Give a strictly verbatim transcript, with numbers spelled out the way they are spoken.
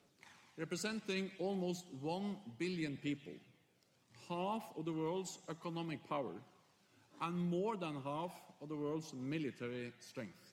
Representing almost one billion people, half of the world's economic power, and more than half of the world's military strength.